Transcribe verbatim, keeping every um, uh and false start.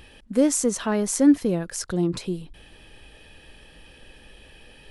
"This is Hyacinthia," exclaimed he.